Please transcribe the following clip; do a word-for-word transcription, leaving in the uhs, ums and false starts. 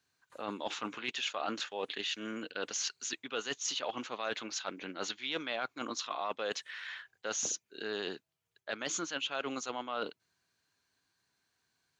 ähm, auch von politisch Verantwortlichen, äh, das übersetzt sich auch in Verwaltungshandeln. Also wir merken in unserer Arbeit, dass äh, Ermessensentscheidungen, sagen wir mal,